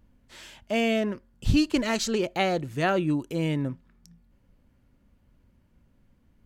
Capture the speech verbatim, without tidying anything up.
And he can actually add value in